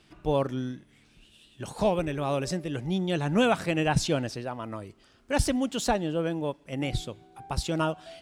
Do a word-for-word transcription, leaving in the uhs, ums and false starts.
por los jóvenes, los adolescentes, los niños, las nuevas generaciones se llaman hoy. Pero hace muchos años yo vengo en eso, apasionado.